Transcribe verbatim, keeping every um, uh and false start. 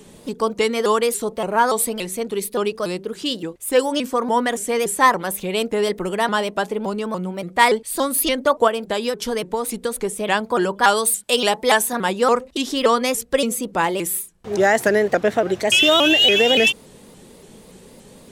y contenedores soterrados en el centro histórico de Trujillo. Según informó Mercedes Armas, gerente del programa de Patrimonio Monumental, son ciento cuarenta y ocho depósitos que serán colocados en la Plaza Mayor y jirones principales. Ya están en etapa de fabricación, eh, deben estar